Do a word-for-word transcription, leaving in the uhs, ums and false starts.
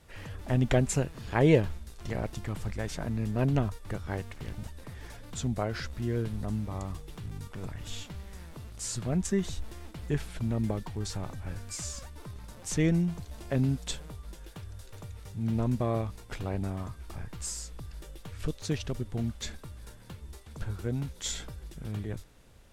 eine ganze Reihe derartiger Vergleiche aneinandergereiht werden. Zum Beispiel Number gleich zwanzig, if Number größer als zehn and Number kleiner als vierzig, Doppelpunkt, print